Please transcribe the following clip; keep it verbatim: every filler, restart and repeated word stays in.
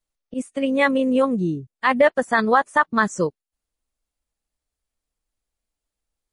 Istrinya Min Yonggi. Ada pesan WhatsApp masuk.